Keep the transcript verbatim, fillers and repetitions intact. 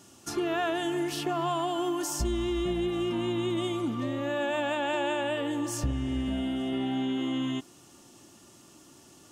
坚守心连心。